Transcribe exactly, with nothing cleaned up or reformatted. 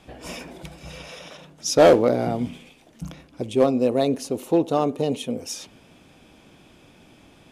So, um, I've joined the ranks of full-time pensioners.